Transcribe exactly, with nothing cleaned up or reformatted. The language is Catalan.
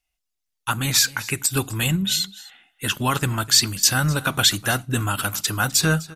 A més, aquests documents es guarden maximitzant la capacitat d'emmagatzematge